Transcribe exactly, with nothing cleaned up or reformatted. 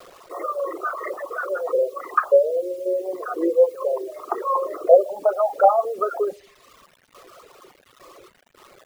Agora vamos fazer um carro e vai com esse.